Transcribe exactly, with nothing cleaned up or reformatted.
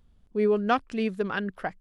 We will not leave them uncracked.